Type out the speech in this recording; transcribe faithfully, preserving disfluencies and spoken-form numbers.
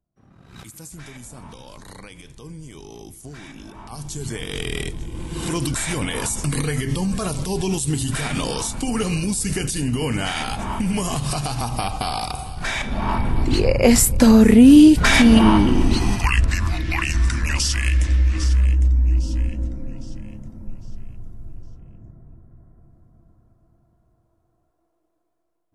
Está sintonizando Reggaeton New Full H D. Producciones Reggaeton para todos los mexicanos. Pura música chingona. Tiesto Ricky.